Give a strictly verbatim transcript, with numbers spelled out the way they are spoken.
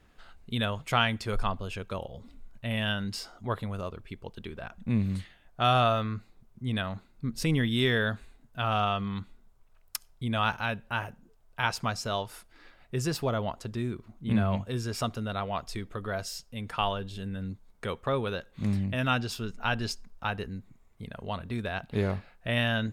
you know, trying to accomplish a goal and working with other people to do that. Mm-hmm. Um, you know, senior year, um, you know, I, I, I asked myself, is this what I want to do? You mm-hmm. know, is this something that I want to progress in college and then go pro with it? Mm-hmm. And I just was, I just, I didn't, you know, want to do that. Yeah. And